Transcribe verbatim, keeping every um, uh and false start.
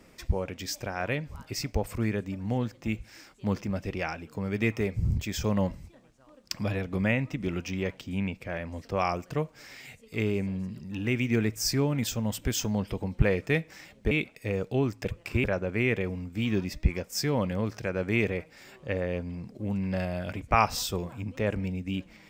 si può registrare e si può fruire di molti, molti materiali. Come vedete ci sono vari argomenti, biologia, chimica e molto altro. E le video lezioni sono spesso molto complete perché eh, oltre che ad avere un video di spiegazione, oltre ad avere eh, un ripasso in termini di